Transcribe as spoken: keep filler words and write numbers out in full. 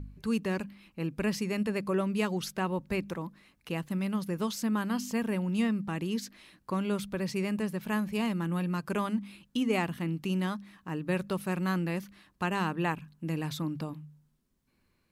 Twitter, el presidente de Colombia, Gustavo Petro, que hace menos de dos semanas se reunió en París con los presidentes de Francia, Emmanuel Macron, y de Argentina, Alberto Fernández, para hablar del asunto.